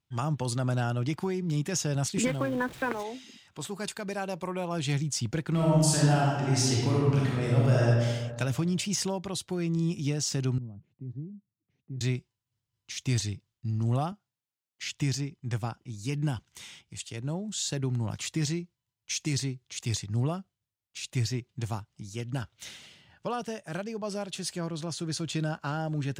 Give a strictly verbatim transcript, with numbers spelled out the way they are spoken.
Mám poznamenáno. Děkuji, mějte se, naslyšenou. Děkuji, naslyšenou. Posluchačka by ráda prodala žehlící prkno, cena dvě stě korun, prkno je nové. Telefonní číslo pro spojení je sedm nula čtyři čtyři čtyři nula čtyři dva jedna. Ještě jednou sedm nula čtyři čtyři čtyři nula čtyři dva jedna. Voláte Radio Bazar Českého rozhlasu Vysočina a můžete